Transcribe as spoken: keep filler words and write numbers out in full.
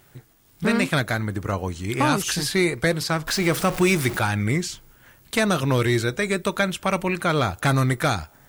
Δεν mm. έχει να κάνει με την προαγωγή. Η αύξηση, παίρνεις αύξηση για αυτά που ήδη κάνεις και αναγνωρίζεται γιατί το κάνεις πάρα πολύ καλά. Κανονικά.